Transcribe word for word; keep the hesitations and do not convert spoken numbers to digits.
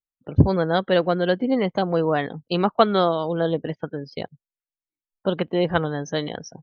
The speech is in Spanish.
Profundo, ¿no? Pero cuando lo tienen está muy bueno, y más cuando uno le presta atención, porque te dejan una enseñanza.